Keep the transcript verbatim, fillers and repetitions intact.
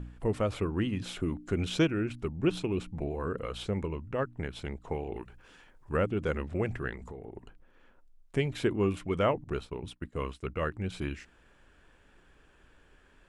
Professor Rees, who considers the bristleless boar a symbol of darkness and cold, rather than of winter and cold, thinks it was without bristles because the darkness is